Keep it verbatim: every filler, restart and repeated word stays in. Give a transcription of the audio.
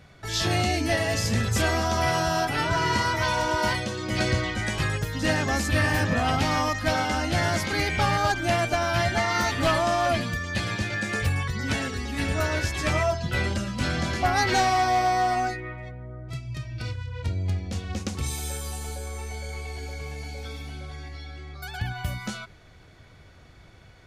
Чьи сердца, дева среброокая с приподнятой ногой, не явилась теплой больной.